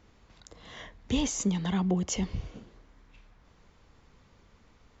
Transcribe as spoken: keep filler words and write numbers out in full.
песня на работе